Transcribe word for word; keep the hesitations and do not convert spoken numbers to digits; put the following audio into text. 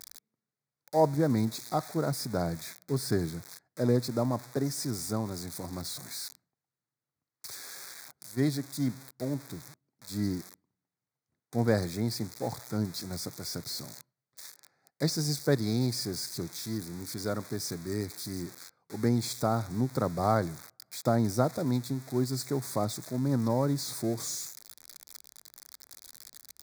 obviamente, acuracidade, ou seja, ela ia te dar uma precisão nas informações. Veja que ponto de convergência importante nessa percepção. Estas experiências que eu tive me fizeram perceber que o bem-estar no trabalho está exatamente em coisas que eu faço com menor esforço.